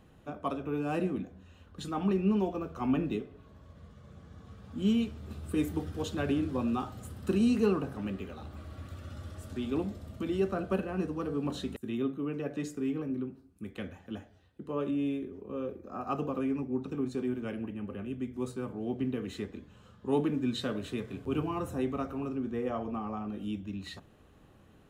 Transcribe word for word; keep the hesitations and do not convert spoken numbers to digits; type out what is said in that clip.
പറഞ്ഞിട്ടൊരു കാര്യമില്ല. പക്ഷെ നമ്മൾ ഇന്ന് നോക്കുന്ന കമൻറ്റ് ഈ ഫേസ്ബുക്ക് പോസ്റ്റിൻ്റെ അടിയിൽ വന്ന സ്ത്രീകളുടെ കമൻറ്റുകളാണ്. സ്ത്രീകളും വലിയ താല്പര്യമാണ് ഇതുപോലെ വിമർശിക്കുക. സ്ത്രീകൾക്ക് വേണ്ടി അറ്റ്ലീസ്റ്റ് സ്ത്രീകളെങ്കിലും നിൽക്കണ്ടേ അല്ലേ? ഇപ്പോൾ ഈ അത് പറയുന്ന കൂട്ടത്തിൽ ഒരു ചെറിയൊരു കാര്യം കൂടി ഞാൻ പറയുകയാണ്. ഈ ബിഗ് ബോസിലെ റോബിൻ്റെ വിഷയത്തിൽ, റോബിൻ ദിൽഷ വിഷയത്തിൽ ഒരുപാട് സൈബർ ആക്രമണത്തിന് വിധേയമാവുന്ന ആളാണ് ഈ ദിൽഷ.